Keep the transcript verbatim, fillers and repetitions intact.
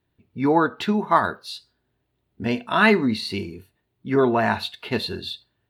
your two hearts. May I receive your last kisses